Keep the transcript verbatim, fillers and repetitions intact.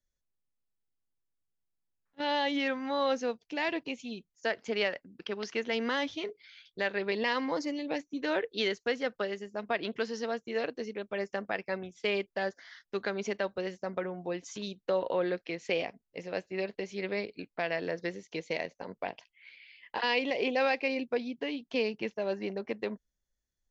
Ay, hermoso. Claro que sí. Sa- Sería que busques la imagen, la revelamos en el bastidor y después ya puedes estampar. Incluso ese bastidor te sirve para estampar camisetas, tu camiseta o puedes estampar un bolsito o lo que sea. Ese bastidor te sirve para las veces que sea estampar. Ah, y la, y la vaca y el pollito, ¿y qué, qué estabas viendo? ¿Qué te